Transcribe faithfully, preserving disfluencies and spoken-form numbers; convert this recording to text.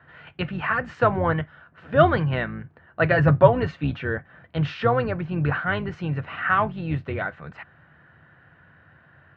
if he had someone filming him, like as a bonus feature, and showing everything behind the scenes of how he used the iPhones.